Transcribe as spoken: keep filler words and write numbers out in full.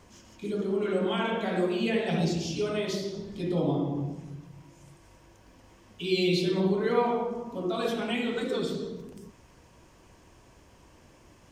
que es lo que uno lo marca, lo guía en las decisiones que toma. Y se me ocurrió contarles una anécdota. Esto es